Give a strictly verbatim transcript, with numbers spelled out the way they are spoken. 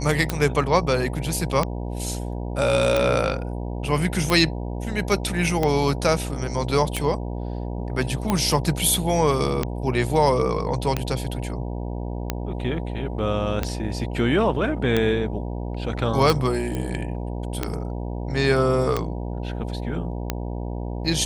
malgré qu'on n'avait pas le droit, bah écoute, je sais pas. Euh, genre vu que je voyais plus mes potes tous les jours au taf, même en dehors, tu vois. Et bah du coup, je sortais plus souvent euh, pour les voir euh, en dehors du taf et tout, tu vois. Ok, ok, bah c'est c'est curieux en vrai, mais bon, Ouais, chacun, bah et- écoute, euh, mais euh, chacun fait ce qu'il veut, hein. et